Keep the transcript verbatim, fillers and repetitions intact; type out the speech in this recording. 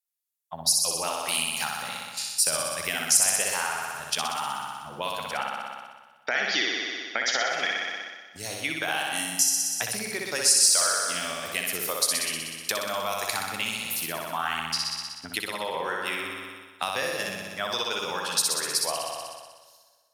almost a well-being company. So again, I'm excited to have John on. Welcome, John. Thank you. Thanks for having me. Yeah, you bet. And I think a good place to start, you know, again, for the folks maybe don't know about the company, if you don't mind, you know, give a little overview of it and, you know, a little bit of the origin story as well.